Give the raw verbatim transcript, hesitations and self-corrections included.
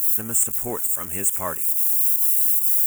Sinema's support from his party.